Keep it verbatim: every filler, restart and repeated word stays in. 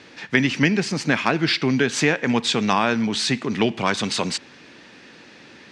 wenn ich mindestens eine halbe Stunde sehr emotionalen Musik und Lobpreis und sonst.